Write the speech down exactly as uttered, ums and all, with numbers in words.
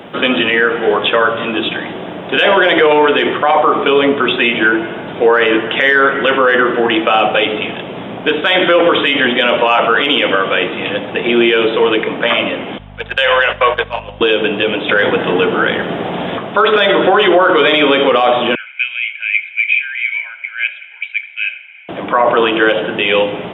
Engineer for Chart Industry. Today we're going to go over the proper filling procedure for a CARE Liberator forty-five base unit. This same fill procedure is going to apply for any of our base units, the Helios or the Companion, but today we're going to focus on the Lib and demonstrate with the Liberator. First thing, before you work with any liquid oxygen or filling tanks, make sure you are dressed for success and properly dressed to deal